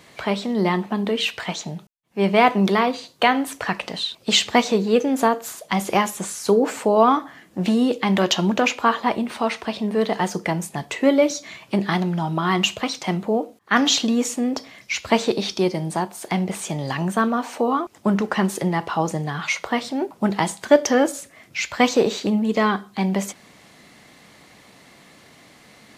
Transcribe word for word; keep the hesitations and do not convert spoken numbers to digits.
Sprechen lernt man durch Sprechen. Wir werden gleich ganz praktisch. Ich spreche jeden Satz als erstes so vor, wie ein deutscher Muttersprachler ihn vorsprechen würde, also ganz natürlich in einem normalen Sprechtempo. Anschließend spreche ich dir den Satz ein bisschen langsamer vor und du kannst in der Pause nachsprechen. Und als drittes spreche ich ihn wieder ein bisschen